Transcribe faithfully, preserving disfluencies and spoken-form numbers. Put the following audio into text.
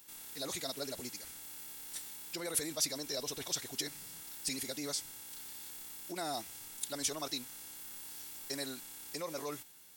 en la lógica natural de la política. Yo me voy a referir básicamente a dos o tres cosas que escuché, significativas. Una la mencionó Martín, en el enorme rol